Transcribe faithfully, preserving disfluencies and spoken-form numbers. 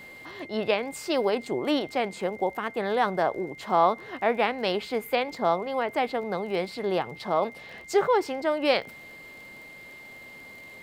以燃气为主力，占全国发电量的五成，而燃煤是三成，另外再生能源是两成。之后，行政院